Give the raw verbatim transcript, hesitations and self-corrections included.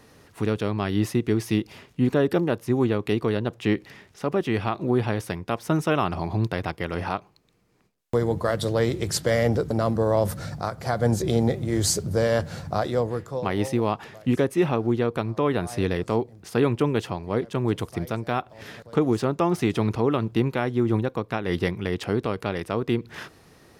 副酋長邁爾斯表示，預計今日只會有幾個人入住，首批住客會係乘搭新西蘭航空抵達嘅旅客。We will gradually expand the number of cabins in use there. You'll recall. 邁爾斯話：預計之後會有更多人士嚟到，使用中嘅床位將會逐漸增加。佢回想當時仲討論點解要用一個隔離營嚟取代隔離酒店。